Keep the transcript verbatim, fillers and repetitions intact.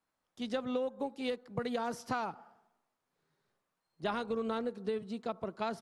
कि जब लोगों की एक बड़ी आस्था, जहां गुरु नानक देव जी का प्रकाश